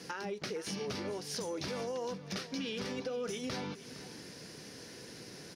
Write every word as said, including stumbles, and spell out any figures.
相手そよそよ緑の